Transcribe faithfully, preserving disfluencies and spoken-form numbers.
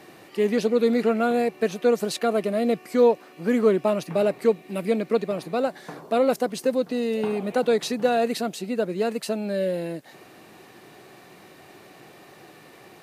Και ιδίως στο πρώτο ημίχρονο να είναι περισσότερο φρεσκάδα και να είναι πιο γρήγοροι πάνω στην μπάλα, πιο, να βγαίνουν πρώτοι πάνω στην μπάλα. Παρ' όλα αυτά πιστεύω ότι μετά το εξήντα έδειξαν ψυχή τα παιδιά, έδειξαν. Ε,